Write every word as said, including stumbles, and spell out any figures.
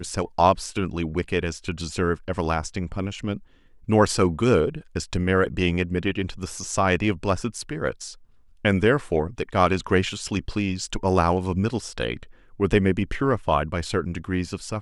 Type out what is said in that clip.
so obstinately wicked as to deserve everlasting punishment, nor so good as to merit being admitted into the society of blessed spirits, and therefore that God is graciously pleased to allow of a middle state, where they may be purified by certain degrees of suffering.